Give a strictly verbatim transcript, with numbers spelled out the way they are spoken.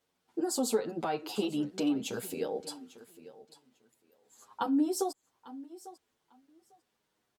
And this was written by Katie Dangerfield. A measles, a measles,